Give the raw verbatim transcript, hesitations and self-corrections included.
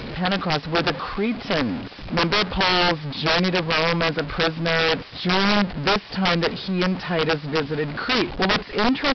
Pentecost were the Cretans. Remember Paul's journey to Rome as a prisoner? It's during this time that he and Titus visited Crete. Well, what's interesting